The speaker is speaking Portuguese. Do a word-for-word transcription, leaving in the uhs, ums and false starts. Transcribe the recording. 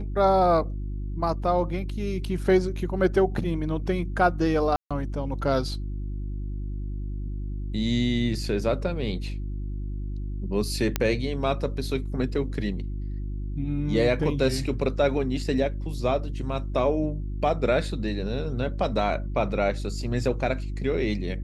pra matar alguém que, que fez, que cometeu o crime. Não tem cadeia lá, não, então, no caso. Isso, exatamente. Você pega e mata a pessoa que cometeu o crime. Hum, e aí acontece entendi. que o protagonista ele é acusado de matar o padrasto dele, né? Não é padra- padrasto assim, mas é o cara que criou ele. É